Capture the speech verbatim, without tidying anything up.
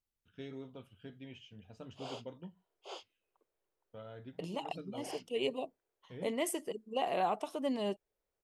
الخير ويفضل في الخير، دي مش مش حاسسها، مش لوجيك برضو. فدي ممكن لا مثلا الناس لو الطيبة، ايه. الناس الت... لا اعتقد ان